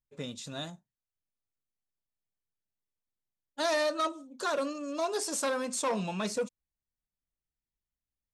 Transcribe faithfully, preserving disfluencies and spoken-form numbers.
repente, né? É, não, cara, não necessariamente só uma, mas se eu